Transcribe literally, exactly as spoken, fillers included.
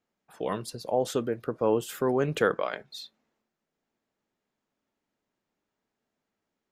Platforms has also been proposed for wind turbines.